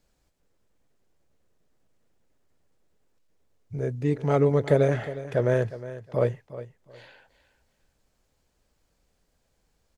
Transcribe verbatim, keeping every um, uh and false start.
نديك معلومة كلا كمان. طيب